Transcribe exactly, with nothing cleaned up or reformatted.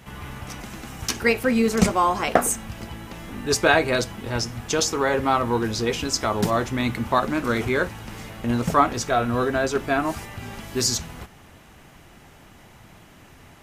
Great for users of all heights. This bag has, has just the right amount of organization. It's got a large main compartment right here, and in the front it's got an organizer panel. This is